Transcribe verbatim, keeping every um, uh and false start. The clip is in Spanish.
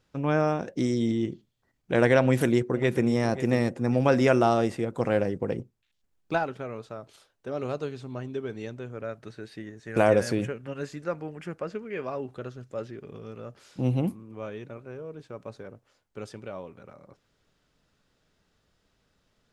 nueva y la verdad que era muy feliz porque tenía, tiene, tenemos un baldío al lado y se iba a correr ahí por ahí. Claro, claro, o sea, tema de los gatos que son más independientes, ¿verdad? Entonces, si, si no Claro, tiene sí. mucho, no necesita tampoco mucho espacio porque va a buscar ese espacio, ¿verdad? Ujú. Mm, Va a ir alrededor y se va a pasear, pero siempre va a volver a,